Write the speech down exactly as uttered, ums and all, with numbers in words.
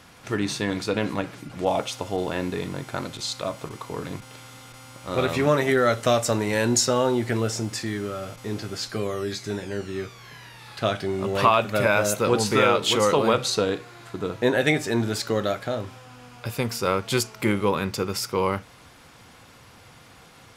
pretty soon, because I didn't like watch the whole ending. I kind of just stopped the recording. Um, but if you want to hear our thoughts on the end song, you can listen to uh, Into the Score. We just did an interview talking a podcast about that, that what's will be the, out shortly. What's the website for the? And I think it's into the score dot com. I think so. Just Google Into the Score.